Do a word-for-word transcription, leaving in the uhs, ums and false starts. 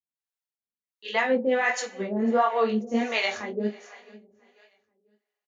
Hilabete batzuk beranduago hil zen bere jaiotza.